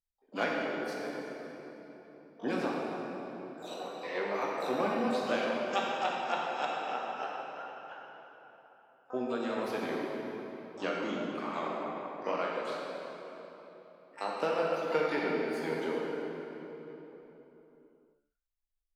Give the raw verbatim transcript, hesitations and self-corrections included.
ないんですね。皆さん、これは困りましたよ。本田に合わせるように、役員過半は笑いました。働きかけるんですよ、上司。